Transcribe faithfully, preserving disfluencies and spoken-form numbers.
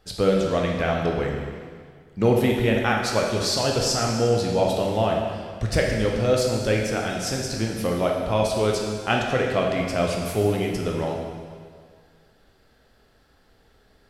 burns running down the wing. NordVPN acts like your cyber Sam Morsey whilst online, protecting your personal data and sensitive info like passwords and credit card details from falling into the wrong